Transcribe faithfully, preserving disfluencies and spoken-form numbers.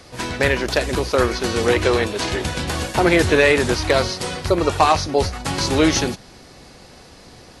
Manager Technical Services at Rayco Industries. I'm here today to discuss some of the possible solutions